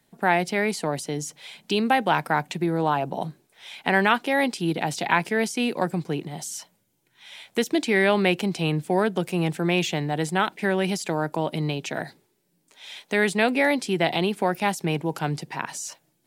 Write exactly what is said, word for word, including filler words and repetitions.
proprietary sources deemed by BlackRock to be reliable, and are not guaranteed as to accuracy or completeness. This material may contain forward-looking information that is not purely historical in nature. There is no guarantee that any forecast made will come to pass.